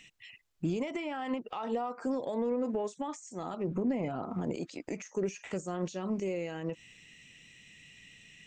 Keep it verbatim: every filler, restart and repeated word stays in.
Yine de yani ahlakını, onurunu bozmazsın abi. Bu ne ya? Hani iki, üç kuruş kazanacağım diye yani